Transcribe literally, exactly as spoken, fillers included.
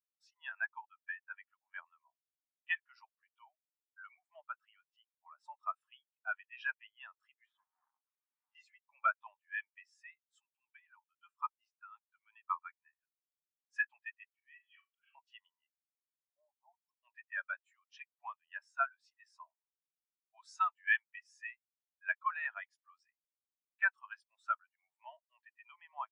signé un accord de paix avec le gouvernement. Quelques jours plus tôt, le mouvement patriotique pour la Centrafrique avait déjà payé un tribut sourd. dix-huit combattants du M P C sont tombés lors de deux frappes distinctes menées par Wagner. Sept ont été tués sur le chantier minier. onze autres ont été abattus au checkpoint de Yassa le six décembre. Au sein du M P C, la colère a explosé. Quatre responsables du mouvement ont été nommément accusés